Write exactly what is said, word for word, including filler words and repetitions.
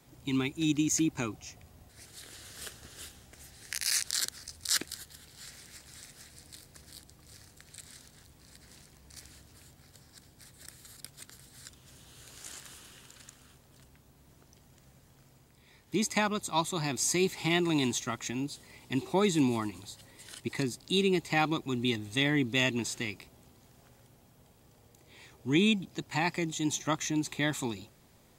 in my E D C pouch. These tablets also have safe handling instructions and poison warnings, because eating a tablet would be a very bad mistake. Read the package instructions carefully.